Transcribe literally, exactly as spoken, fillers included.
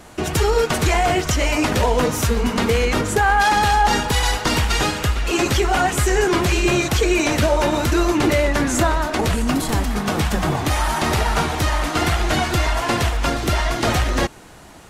Tut gerçek olsun Nevzat. İyi ki varsın, iyi ki doğdun Nevzat. O benim şarkım nokta com.